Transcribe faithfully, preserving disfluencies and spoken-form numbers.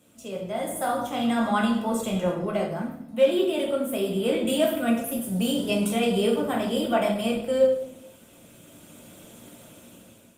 சேர்ந்த south China morning post என்ற ஊடகம் வெளியிட்டிருக்கும் செய்தியில் D F twenty six B என்ற ஏவுகணையை வடமேற்கு